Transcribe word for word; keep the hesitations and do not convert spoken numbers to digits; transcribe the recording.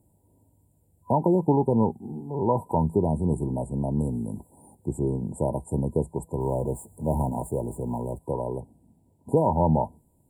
Onko joku lukenut Lohkon kylän sinisilmäisimmän Minnin? Kysyin saadakseni keskustelua edes vähän asiallisemmalle tolalle. Se on homo.